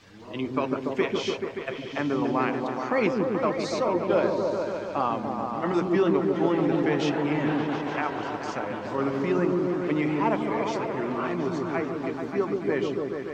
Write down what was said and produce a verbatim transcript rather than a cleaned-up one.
and you felt a fish at the end of the line. It's crazy. It felt so good. Um, remember the feeling of pulling the fish in? That was exciting. Or the feeling when you had a fish, like your line was tight, you could feel the fish.